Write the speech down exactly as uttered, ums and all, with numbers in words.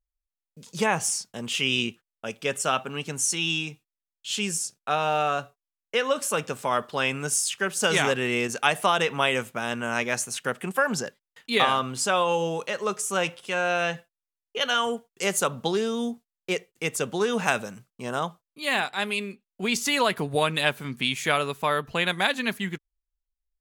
Yes. And she, like, gets up, and we can see she's, uh, it looks like the far plane. The script says yeah. that it is. I thought it might have been, and I guess the script confirms it. Yeah. Um, so it looks like, uh, you know, it's a blue, it it's a blue heaven, you know? Yeah, I mean, we see, like, a one F M V shot of the fire plane. Imagine if you could